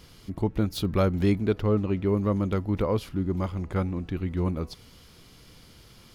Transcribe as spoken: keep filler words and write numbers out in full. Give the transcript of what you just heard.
in Koblenz zu bleiben, wegen der tollen Region, weil man da gute Ausflüge machen kann und die Region als